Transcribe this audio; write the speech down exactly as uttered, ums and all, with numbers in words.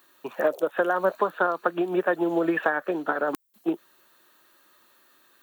At salamat po sa pag-imbita niyo muli sa akin para